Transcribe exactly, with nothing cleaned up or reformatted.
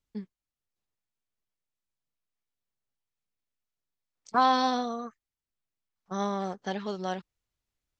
うん。ああ、ああ、なるほど、なるほど。